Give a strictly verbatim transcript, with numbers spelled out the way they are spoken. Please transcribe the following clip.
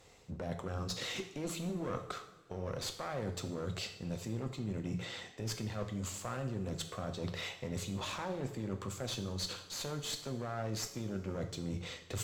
backgrounds. If you work or aspire to work in the theater community, this can help you find your next project. And if you hire theater professionals, search the Rise Theater Directory to